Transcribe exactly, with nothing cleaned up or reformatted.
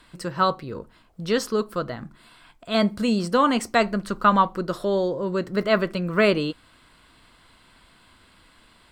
to help you. Just look for them. And please don't expect them to come up with the whole, with, with everything ready.